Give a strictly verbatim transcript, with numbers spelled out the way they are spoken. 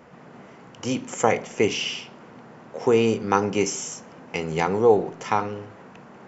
Deep Fried Fish Kueh Manggis and Yang Rou Tang